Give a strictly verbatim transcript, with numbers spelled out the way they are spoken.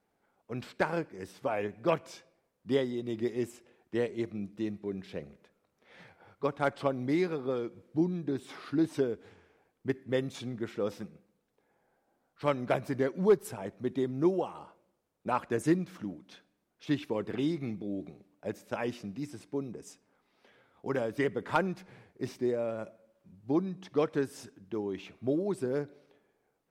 und stark ist, weil Gott derjenige ist, der eben den Bund schenkt. Gott hat schon mehrere Bundesschlüsse mit Menschen geschlossen. Schon ganz in der Urzeit mit dem Noah nach der Sintflut, Stichwort Regenbogen als Zeichen dieses Bundes. Oder sehr bekannt ist der Bund Gottes durch Mose